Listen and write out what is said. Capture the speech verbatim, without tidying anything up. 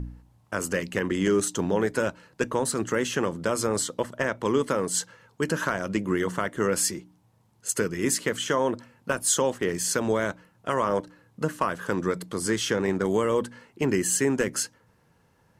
as they can be used to monitor the concentration of dozens of air pollutants with a higher degree of accuracy. Studies have shown that Sofia is somewhere around the five hundredth position in the world in this index,